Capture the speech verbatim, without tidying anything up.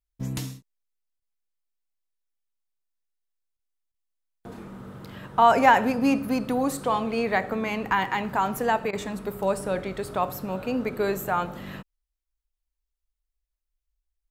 Uh, yeah, we, we, we do strongly recommend and, and counsel our patients before surgery to stop smoking, because um,